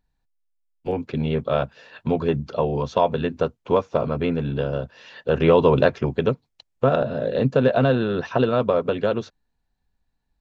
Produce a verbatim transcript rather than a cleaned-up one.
ممكن يبقى مجهد او صعب ان انت توفق ما بين ال- الرياضه والاكل وكده. فانت انا الحل اللي انا بلجأ له